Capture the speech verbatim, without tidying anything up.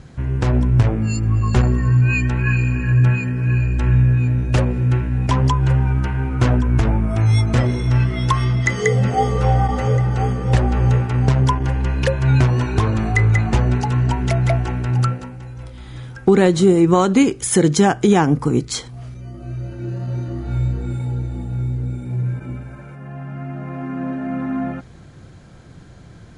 Uređuje i vodi Srđa Janković.